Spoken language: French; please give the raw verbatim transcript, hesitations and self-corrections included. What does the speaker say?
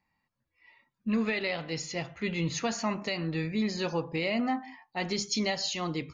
Nouvelair dessert plus d'une soixantaine de villes européennes à destination des